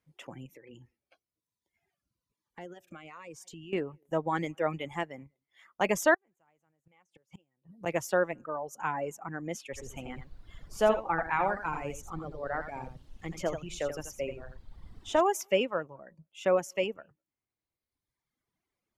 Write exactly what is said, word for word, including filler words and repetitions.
twenty-three. I lift my eyes to you, the one enthroned in heaven, like a servant's eyes on his master's hand, like a servant girl's eyes on her mistress's hand. So are our eyes on the Lord our God, until he shows us favor. Show us favor, Lord. Show us favor.